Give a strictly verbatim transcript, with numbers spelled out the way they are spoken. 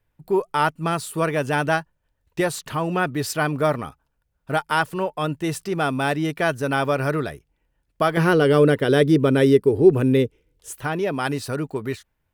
को आत्मा स्वर्ग जाँदा त्यस ठाउँमा विश्राम गर्न र आफ्नो अन्त्येष्टिमा मारिएका जनावरहरूलाई पगाँ लगाउनका लागि बनाइएको हो भन्ने स्थानीय मानिसहरूको विश्